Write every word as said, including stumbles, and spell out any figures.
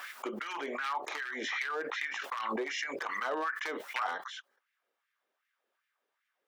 The building now carries Heritage Foundation commemorative plaques